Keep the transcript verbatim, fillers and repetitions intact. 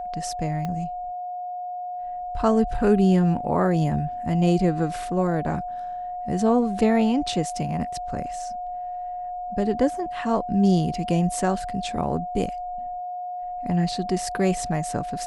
despairingly. Polypodium aureum, a native of Florida, is all very interesting in its place, but it doesn't help me to gain self-control a bit, and I shall disgrace myself if